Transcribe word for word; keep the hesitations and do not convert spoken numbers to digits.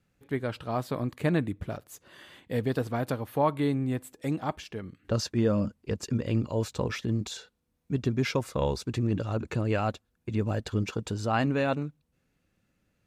Ludwiger Straße und Kennedyplatz. Er wird das weitere Vorgehen jetzt eng abstimmen. Dass wir jetzt im engen Austausch sind mit dem Bischofshaus, mit dem Generalvikariat, wie die weiteren Schritte sein werden.